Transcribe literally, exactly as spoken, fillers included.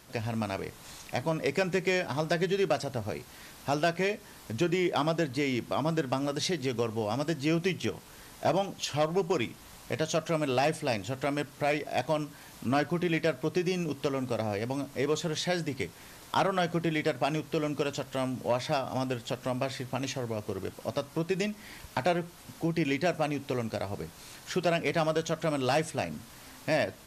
হার মানাবে। এখন এখান থেকে হালদাকে যদি বাঁচাতে হয়, হালদাকে যদি আমাদের যেই আমাদের বাংলাদেশের যে গর্ব, আমাদের যে ঐতিহ্য, এবং সর্বোপরি এটা চট্টগ্রামের লাইফ লাইন, চট্টগ্রামের প্রায় এখন নয় কোটি লিটার প্রতিদিন উত্তোলন করা হয় এবং এই বছরের শেষ দিকে আরও নয় কোটি লিটার পানি উত্তোলন করে চট্টগ্রাম ওয়াসা আমাদের চট্টগ্রামবাসীর পানি সরবরাহ করবে, অর্থাৎ প্রতিদিন আঠারো কোটি লিটার পানি উত্তোলন করা হবে। সুতরাং এটা আমাদের চট্টগ্রামের লাইফ লাইন। হ্যাঁ,